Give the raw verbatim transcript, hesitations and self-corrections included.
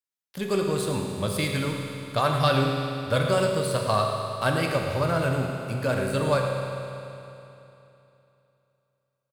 యాత్రికుల కోసం మసీదులు, ఖాన్ఖాలు, దర్గాలతో సహా అనేక భవనాలను ఇంకా రిజర్వాయర్